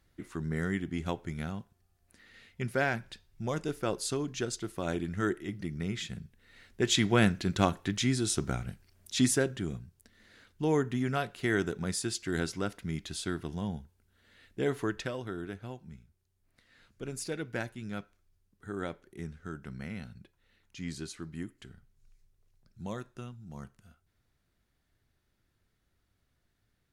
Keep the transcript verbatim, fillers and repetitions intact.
for Mary to be helping out. In fact, Martha felt so justified in her indignation that she went and talked to Jesus about it. She said to him, "Lord, do you not care that my sister has left me to serve alone? Therefore tell her to help me." But instead of backing up her up in her demand, Jesus rebuked her. "Martha, Martha,